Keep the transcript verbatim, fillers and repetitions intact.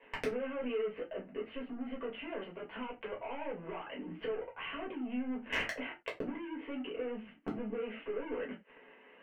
The reality is, uh, it's just musical chairs. At the top, they're all rotten. So how do you, what do you think is the way forward?